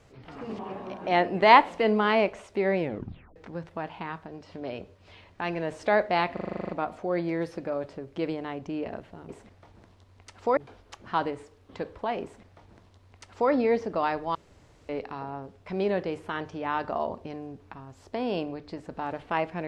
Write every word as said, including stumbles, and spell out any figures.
And that's been my experience with what happened to me. I'm going to start back about four years ago to give you an idea of um, for how this took place. Four years ago, I walked the uh, Camino de Santiago in uh, Spain, which is about a five hundred